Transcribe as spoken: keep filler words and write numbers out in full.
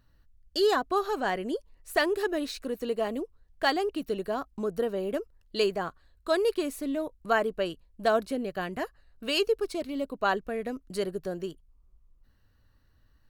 ఈ అపోహ వారిని సంఘబహిష్కృతులుగాను, కళంకితులుగా ముద్రవేయడం లేదా కొన్ని కేసుల్లో వారిపై దౌర్జన్యకాండ, వేధిపు చర్యలకు పాల్పడడం జరుగుతోంది.